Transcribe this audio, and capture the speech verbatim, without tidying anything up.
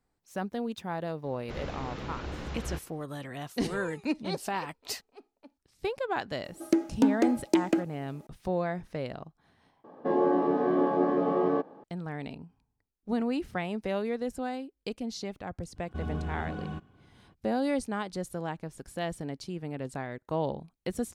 Something we try to avoid at all costs. It's a four-letter F word, in fact. Think about this. Karen's acronym for fail in learning. When we frame failure this way, it can shift our perspective entirely. Failure is not just the lack of success in achieving a desired goal. It's a